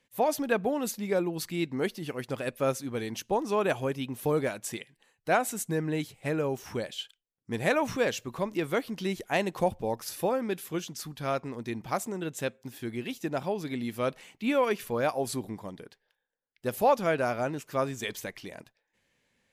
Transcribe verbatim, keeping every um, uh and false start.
Bevor es mit der Bundesliga losgeht, möchte ich euch noch etwas über den Sponsor der heutigen Folge erzählen. Das ist nämlich HelloFresh. Mit HelloFresh bekommt ihr wöchentlich eine Kochbox voll mit frischen Zutaten und den passenden Rezepten für Gerichte nach Hause geliefert, die ihr euch vorher aussuchen konntet. Der Vorteil daran ist quasi selbsterklärend.